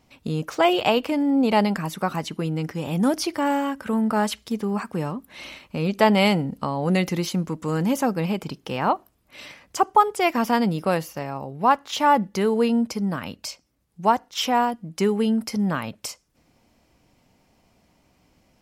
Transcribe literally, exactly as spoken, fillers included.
이 클레이 에이큰이라는 가수가 가지고 있는 그 에너지가 그런가 싶기도 하고요. 일단은 어, 오늘 들으신 부분 해석을 해드릴게요. 첫 번째 가사는 이거였어요. What ya doing tonight? What ya doing tonight?